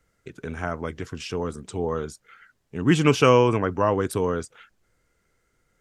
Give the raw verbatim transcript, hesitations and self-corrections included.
and have like different shows and tours and regional shows and like Broadway tours.